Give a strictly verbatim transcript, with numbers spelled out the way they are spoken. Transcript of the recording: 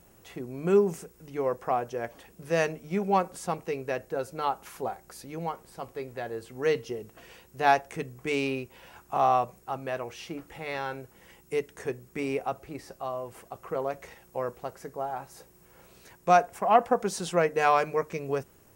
to move your project, then you want something that does not flex. You want something that is rigid. That could be uh, a metal sheet pan. It could be a piece of acrylic or plexiglass. But for our purposes right now, I'm working with